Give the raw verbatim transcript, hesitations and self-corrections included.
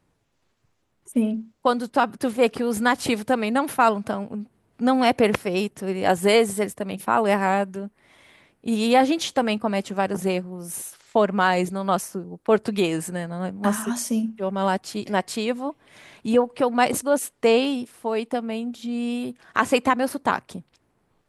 sim. Quando tu, tu vê que os nativos também não falam tão, não é perfeito, e às vezes eles também falam errado. E a gente também comete vários erros formais no nosso português, né? No nosso Ah, sim. idioma lati- nativo. E o que eu mais gostei foi também de aceitar meu sotaque.